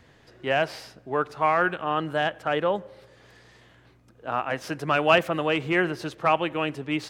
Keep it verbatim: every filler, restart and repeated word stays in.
Yes, worked hard on that title. Uh, I said to my wife on the way here, this is probably going to be